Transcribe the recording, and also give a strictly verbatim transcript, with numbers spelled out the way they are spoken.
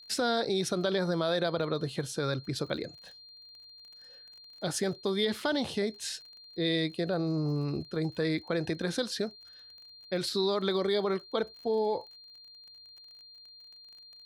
y sandalias de madera para protegerse del piso caliente. A ciento diez Fahrenheit, eh, que eran treinta y cuarenta y tres Celsius, el sudor le corría por el cuerpo